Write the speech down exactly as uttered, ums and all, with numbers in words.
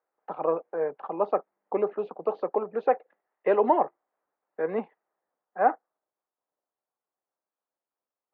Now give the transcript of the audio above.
تخر... تخلصك كل فلوسك وتخسر كل فلوسك، هي القمار. فاهمني؟ ها